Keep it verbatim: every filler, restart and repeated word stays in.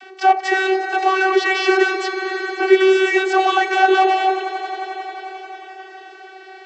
Top ten, the follow she shouldn't. Really, it's all like that level.